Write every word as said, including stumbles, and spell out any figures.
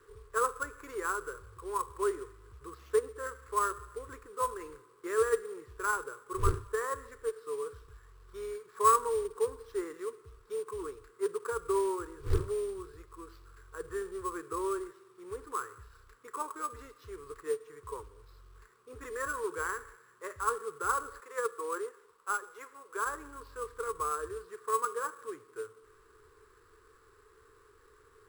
Ela foi criada com o apoio do Center for Public Domain e ela é administrada por uma série de pessoas que formam um conselho que incluem educadores, músicos, desenvolvedores e muito mais. E qual que é o objetivo do Creative Commons? Em primeiro lugar, é ajudar os criadores a divulgarem os seus trabalhos de forma gratuita.